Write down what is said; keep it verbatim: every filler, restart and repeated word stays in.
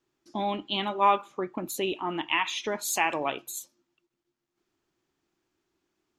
own analog frequency on the Astra satellites.